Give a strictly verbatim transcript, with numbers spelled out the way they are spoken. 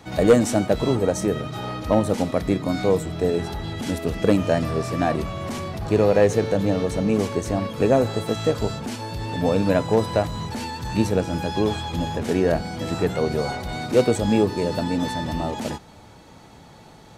Allá en Santa Cruz de la Sierra vamos a compartir con todos ustedes nuestros treinta años de escenario. Quiero agradecer también a los amigos que se han plegado a este festejo, como Elmer Acosta, Gisela Santa Cruz y nuestra querida Enriqueta Ulloa, y otros amigos que ya también nos han llamado para